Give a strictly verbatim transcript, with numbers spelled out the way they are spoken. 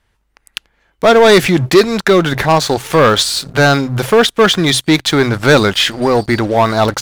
By the way, if you didn't go to the castle first, then the first person you speak to in the village will be the one Alex